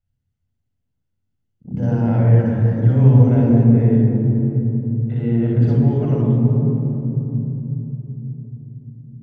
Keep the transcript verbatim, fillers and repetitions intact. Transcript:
Ya, a ver, yo realmente eh, empecé un poco con lo mismo.